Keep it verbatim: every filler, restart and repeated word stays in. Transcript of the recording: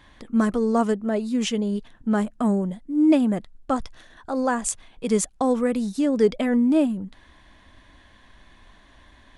My beloved, my Eugenie, my own, name it, but, alas, it is already yielded ere named.